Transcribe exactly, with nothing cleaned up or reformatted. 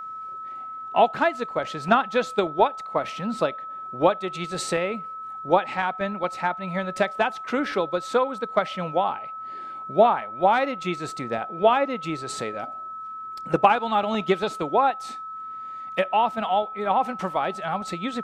All kinds of questions, not just the what questions, like what did Jesus say? What happened? What's happening here in the text? That's crucial, but so is the question why. Why? Why did Jesus do that? Why did Jesus say that? The Bible not only gives us the what, it often, all, it often provides, and I would say usually